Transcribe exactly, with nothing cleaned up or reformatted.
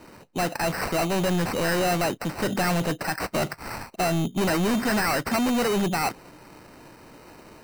like, I struggled in this area, like, to sit down with a textbook and, you know, read for an hour. Tell me what it was about.